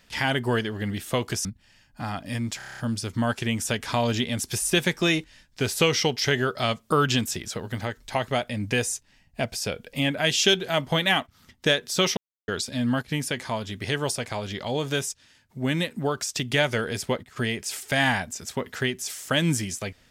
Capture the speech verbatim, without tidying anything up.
category that we're going to be focusing uh, in terms of marketing psychology, and specifically the social trigger of urgency. So what we're going to talk, talk about in this episode. And I should uh, point out that social triggers and marketing psychology, behavioral psychology, all of this, when it works together, is what creates fads. It's what creates frenzies, like